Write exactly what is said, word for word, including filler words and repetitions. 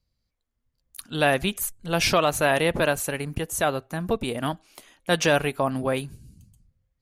Levitz lasciò la serie per essere rimpiazzato a tempo pieno da Gerry Conway.